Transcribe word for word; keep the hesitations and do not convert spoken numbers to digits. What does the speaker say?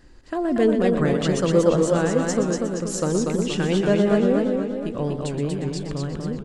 Shall I bend my branches a little aside so that the sun can shine better on you? The old tree asked politely.